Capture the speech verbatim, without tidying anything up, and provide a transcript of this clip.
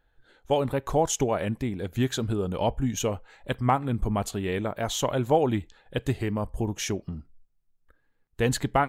hvor en rekordstor andel af virksomhederne oplyser, at manglen på materialer er så alvorlig, at det hæmmer produktionen. Danske Bank